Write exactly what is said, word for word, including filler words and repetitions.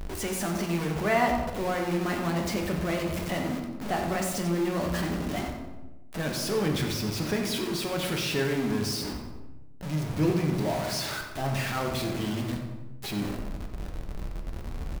say something you regret, or you might want to take a break and that rest and renewal kind of thing. Yeah, so interesting. So thanks so much for sharing this, these building blocks on how to be, to